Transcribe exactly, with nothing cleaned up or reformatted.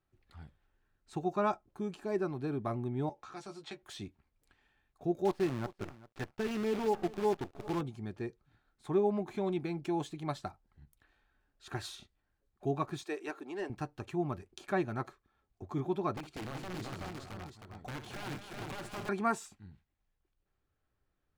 はい、そこから空気階段の出る番組を欠かさずチェックし、高校生になったら絶対にメールを送ろうと心に決めて、それを目標に勉強してきました。しかし合格して約にねん経った今日まで機会がなく、送ることができていませんでしたが、この機会に聞かせていただきます。うん